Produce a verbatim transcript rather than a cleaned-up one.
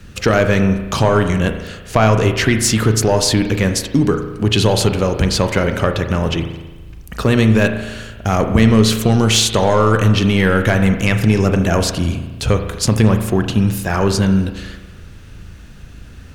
driving car unit filed a trade secrets lawsuit against Uber, which is also developing self-driving car technology, claiming that uh, Waymo's former star engineer, a guy named Anthony Lewandowski, took something like fourteen thousand